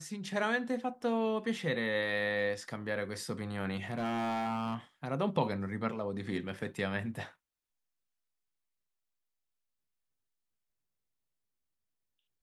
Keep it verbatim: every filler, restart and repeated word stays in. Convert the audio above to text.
Sinceramente, hai fatto piacere scambiare queste opinioni. Era... Era da un po' che non riparlavo di film, effettivamente.